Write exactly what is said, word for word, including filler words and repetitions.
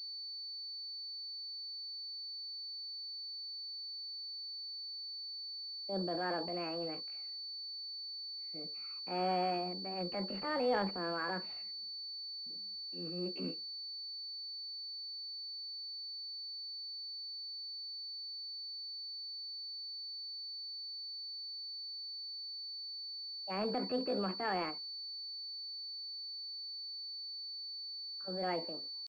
طب بقى ربنا يعينك. آه ب- انت بتشتغل ايه اصلا؟ ما اعرفش. يعني انت بتكتب محتوى يعني؟ كوبي رايتنج.